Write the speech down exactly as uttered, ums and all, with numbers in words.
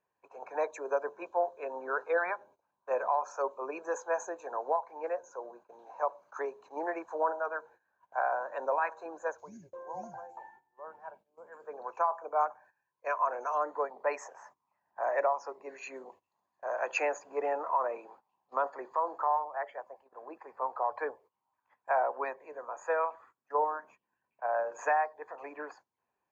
It can connect you with other people in your area that also believe this message and are walking in it, so we can help create community for one another. Uh, and the life teams, that's where you do the role play and learn how to do everything that we're talking about on an ongoing basis. Uh, it also gives you uh, a chance to get in on a monthly phone call, actually I think even a weekly phone call too, uh, with either myself, George, uh, Zach, different leaders